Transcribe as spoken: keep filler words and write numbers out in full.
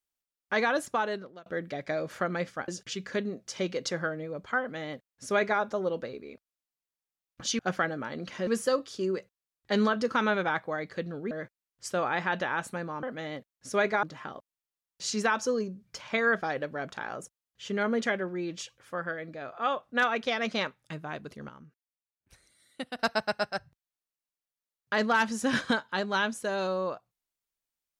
I got a spotted leopard gecko from my friend. She couldn't take it to her new apartment, so I got the little baby. She was a friend of mine because it was so cute and loved to climb on my back where I couldn't reach her, so I had to ask my mom apartment, so I got to help. She's absolutely terrified of reptiles. She normally tried to reach for her and go, oh, no, I can't, I can't. I vibe with your mom. I laugh so, I laugh so